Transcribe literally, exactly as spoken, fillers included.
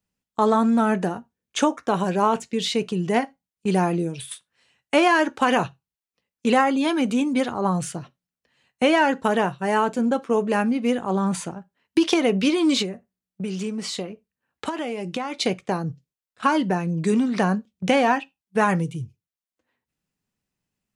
alanlarda çok daha rahat bir şekilde ilerliyoruz. Eğer para ilerleyemediğin bir alansa, eğer para hayatında problemli bir alansa, bir kere birinci bildiğimiz şey paraya gerçekten kalben, gönülden değer vermediğin.